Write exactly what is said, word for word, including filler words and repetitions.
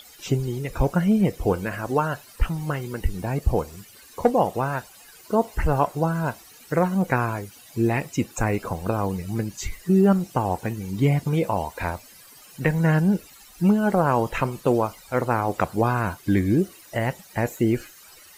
ชิ้นนี้เนี่ยเขาก็ให้เหตุผลนะครับว่าทำไมมันถึงได้ผลเขาบอกว่าก็เพราะว่าร่างกายและจิตใจของเราเนี่ยมันเชื่อมต่อกันอย่างแยกไม่ออกครับดังนั้นเมื่อเราทำตัวราวกับว่าหรือ act as if